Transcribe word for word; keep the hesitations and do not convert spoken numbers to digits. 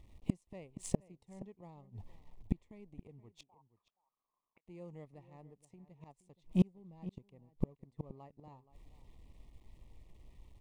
His face, as he turned it round, betrayed the inward shock. The owner of the hand that seemed to have such evil magic in it broke into a light laugh.